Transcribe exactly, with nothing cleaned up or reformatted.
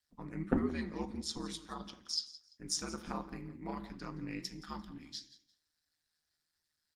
on improving open source projects instead of helping market-dominating companies.